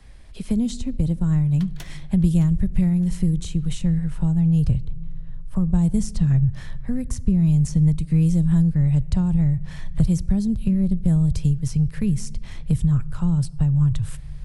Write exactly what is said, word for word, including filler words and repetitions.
He finished her bit of ironing and began preparing the food she was sure her father needed. For by this time, her experience in the degrees of hunger had taught her that his present irritability was increased, if not caused by want of food.